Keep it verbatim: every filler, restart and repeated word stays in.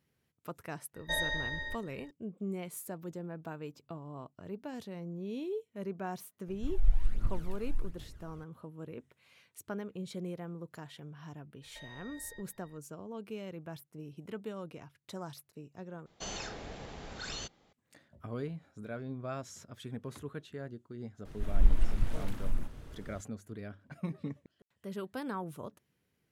podcastu v Zorném poli. Dnes sa budeme baviť o rybaření, rybárství, chovu ryb, udržiteľném chovu ryb s panem inženýrem Lukášem Harabišem z Ústavu zoológie, rybárství, hydrobiologie a včelařství. Agron. Ahoj, zdravím vás a všechny posluchači a děkuji za pozvání sem k vám do překrásného studia. Takže úplně na úvod.